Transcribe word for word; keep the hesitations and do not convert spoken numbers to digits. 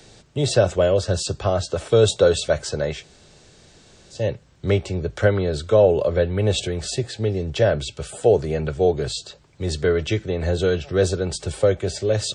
New South Wales has surpassed the first dose vaccination, meeting the Premier's goal of administering six million jabs before the end of August. Miz Berejiklian has urged residents to focus less